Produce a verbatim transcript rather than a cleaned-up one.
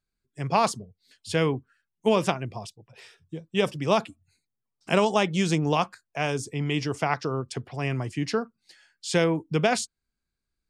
impossible. So, well, it's not impossible, but you, you have to be lucky. I don't like using luck as a major factor to plan my future. So the best